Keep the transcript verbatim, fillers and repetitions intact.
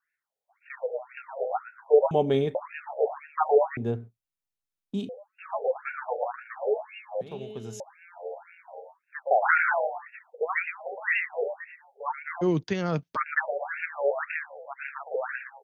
Momento ainda. E alguma coisa assim. Eu tenho a